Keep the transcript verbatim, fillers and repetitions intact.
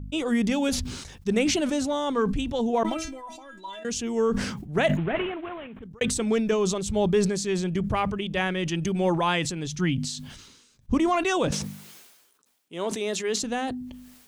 or you deal with the Nation of Islam or people who are much more hardliners who are re- ready and willing to break some windows on small businesses and do property damage and do more riots in the streets. Who do you want to deal with? You know what the answer is to that?